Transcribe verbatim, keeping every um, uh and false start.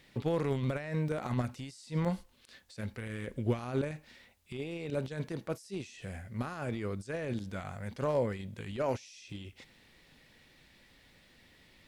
proporre un brand amatissimo, sempre uguale, e la gente impazzisce. Mario, Zelda, Metroid, Yoshi.